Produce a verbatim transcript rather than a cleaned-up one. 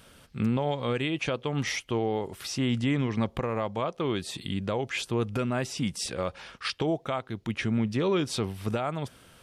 Но речь о том, что все идеи нужно прорабатывать и до общества доносить, что, как и почему делается в данном